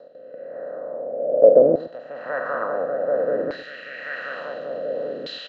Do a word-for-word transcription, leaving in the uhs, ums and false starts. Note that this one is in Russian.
Потому что